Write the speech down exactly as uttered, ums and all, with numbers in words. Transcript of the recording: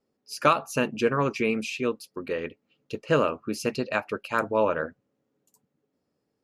Scott sent General James Shields' brigade to Pillow, who sent it after Cadwalader.